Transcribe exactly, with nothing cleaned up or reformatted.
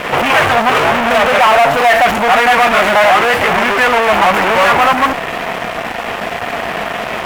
একটা